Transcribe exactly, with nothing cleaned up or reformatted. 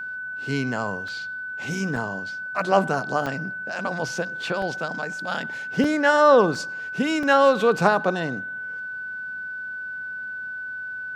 He knows. He knows. I love that line. That almost sent chills down my spine. He knows. He knows what's happening.